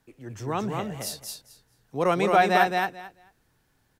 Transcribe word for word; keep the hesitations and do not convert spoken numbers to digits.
your drum, drum heads. heads. What do I mean, what by, do I mean that? by that?